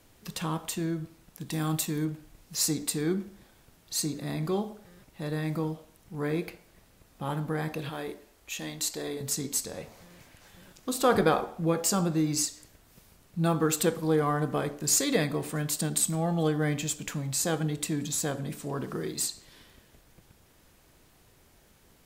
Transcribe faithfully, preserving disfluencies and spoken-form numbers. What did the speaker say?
the top tube, the down tube, the seat tube, seat angle, head angle, rake, bottom bracket height, chain stay, and seat stay. Let's talk about what some of these numbers typically are in a bike. The seat angle, for instance, normally ranges between seventy-two to seventy-four degrees.